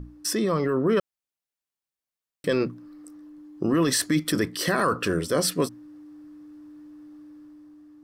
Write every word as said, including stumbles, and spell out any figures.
see on your reel, you can really speak to the characters. That's what